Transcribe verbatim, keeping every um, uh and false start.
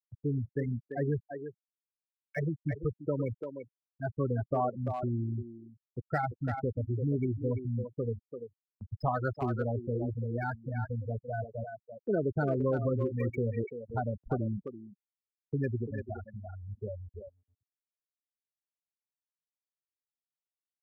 things. I just, I just, I think he put so much, so much effort and thought into the craftsmanship of his movies, both in the sort of, sort of photography, but also even the action and things like that. That, that you know, the kind of low budget nature of it had a pretty, pretty significant impact on him.